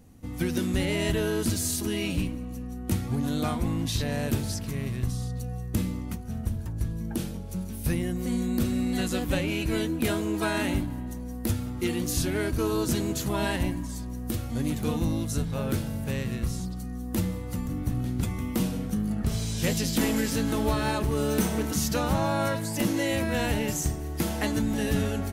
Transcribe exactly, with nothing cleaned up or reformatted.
Through the meadows asleep, when the long shadows kissed, thin as a vagrant young vine, it encircles and twines, and it holds the heart fast. Catches dreamers in the wildwood with the stars in their eyes and the moon